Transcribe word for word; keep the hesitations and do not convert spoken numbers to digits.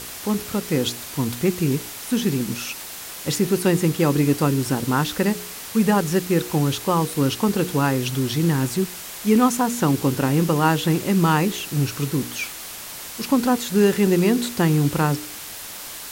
ponto proteste ponto pt, sugerimos as situações em que é obrigatório usar máscara, cuidados a ter com as cláusulas contratuais do ginásio e a nossa ação contra a embalagem a mais nos produtos. Os contratos de arrendamento têm um prazo